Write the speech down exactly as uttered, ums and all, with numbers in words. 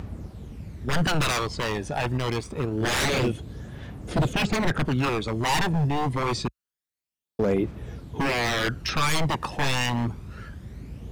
One thing that I will say is I've noticed a lot of, for the first time in a couple of years, a lot of new voices who are trying to claim